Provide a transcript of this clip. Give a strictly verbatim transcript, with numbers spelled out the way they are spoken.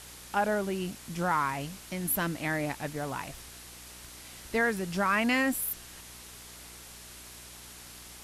utterly dry in some area of your life. There is a dryness